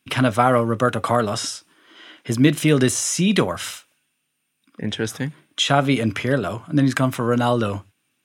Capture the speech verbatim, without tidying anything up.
Cannavaro, Roberto Carlos. His midfield is Seedorf. Interesting. Xavi and Pirlo. And then he's gone for Ronaldo,